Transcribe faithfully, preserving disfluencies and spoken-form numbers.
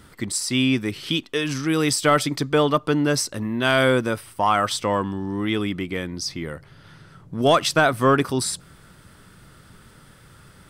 You can see the heat is really starting to build up in this, and now the firestorm really begins here. Watch that vertical...